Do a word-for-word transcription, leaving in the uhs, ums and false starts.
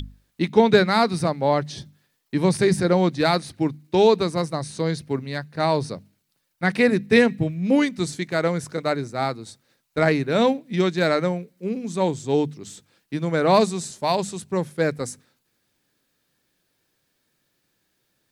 e condenados à morte, e vocês serão odiados por todas as nações por minha causa. Naquele tempo, muitos ficarão escandalizados, trairão e odiarão uns aos outros, e numerosos falsos profetas